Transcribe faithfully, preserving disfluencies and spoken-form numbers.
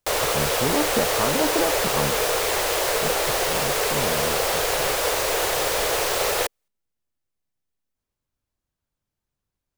小学生は半額だったかも。